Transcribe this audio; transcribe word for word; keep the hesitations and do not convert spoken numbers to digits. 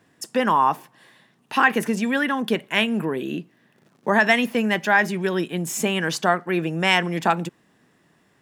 spinoff podcast because you really don't get angry or have anything that drives you really insane or stark raving mad when you're talking to